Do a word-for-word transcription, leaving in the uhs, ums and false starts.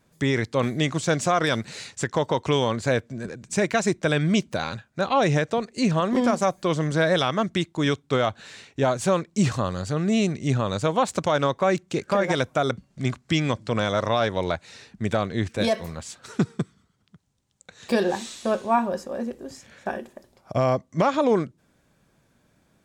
piirit on, niin kuin sen sarjan, se koko clue on se, että se ei käsittele mitään. Ne aiheet on ihan, mm. mitä sattuu, semmoisia elämän pikkujuttuja ja se on ihana, se on niin ihana. Se on vastapainoa kaikki, kaikille Kyllä. tälle niin kuin pingottuneelle raivolle, mitä on yhteiskunnassa. Kyllä, vahva suositus, Seinfeld. Uh, mä haluan